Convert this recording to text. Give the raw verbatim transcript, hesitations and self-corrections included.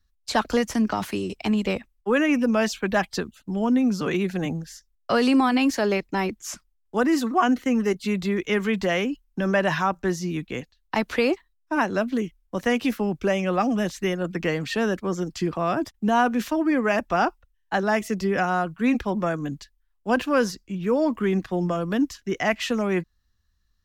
Chocolates and coffee any day. When are you the most productive? Mornings or evenings? Early mornings or late nights. What is one thing that you do every day, no matter how busy you get? I pray. Ah, lovely. Well, thank you for playing along. That's the end of the game show. That wasn't too hard. Now, before we wrap up, I'd like to do our green pill moment. What was your green pill moment, the action or